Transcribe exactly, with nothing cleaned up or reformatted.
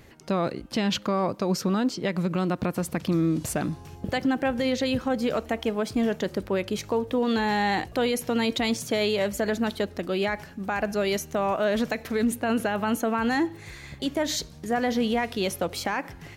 to ciężko to usunąć. Jak wygląda praca z takim psem? Tak naprawdę jeżeli chodzi o takie właśnie rzeczy typu jakieś kołtuny, to jest to najczęściej w zależności od tego, jak bardzo jest to, że tak powiem, stan zaawansowany i też zależy, jaki jest to psiak.